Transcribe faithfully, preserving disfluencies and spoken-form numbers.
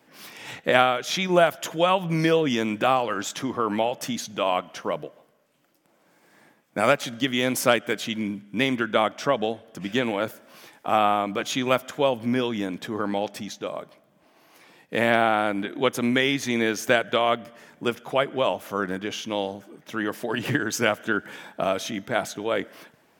Uh, she left twelve million dollars to her Maltese dog, Trouble. Now, that should give you insight that she named her dog Trouble to begin with, um, but she left twelve million dollars to her Maltese dog. And what's amazing is that dog lived quite well for an additional three or four years after uh, she passed away.